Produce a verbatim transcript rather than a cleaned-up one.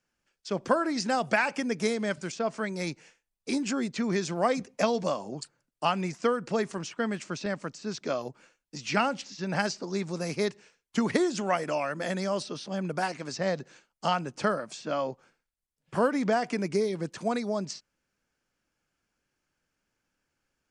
So Purdy's now back in the game after suffering a injury to his right elbow on the third play from scrimmage for San Francisco. Johnson has to leave with a hit to his right arm, and he also slammed the back of his head on the turf. So Purdy back in the game at twenty-one.